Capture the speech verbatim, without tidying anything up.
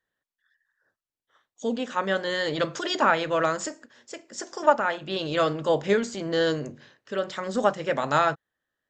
거기 가면은 이런 프리다이버랑 스, 스, 스쿠버 다이빙 이런 거 배울 수 있는 그런 장소가 되게 많아.